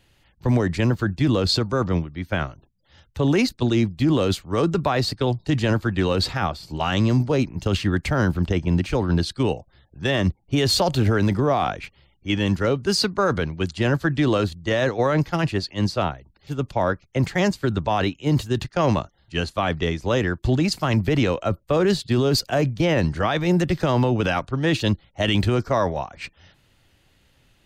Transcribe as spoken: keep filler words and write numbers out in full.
from where Jennifer Dulos' Suburban would be found. Police believe Dulos rode the bicycle to Jennifer Dulos' house, lying in wait until she returned from taking the children to school. Then he assaulted her in the garage. He then drove the Suburban with Jennifer Dulos dead or unconscious inside to the park and transferred the body into the Tacoma. Just five days later, police find video of Fotis Dulos again driving the Tacoma without permission, heading to a car wash.